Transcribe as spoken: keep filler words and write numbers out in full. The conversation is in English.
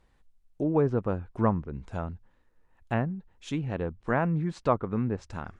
always of a grumbling tone, and she had a brand new stock of them this time.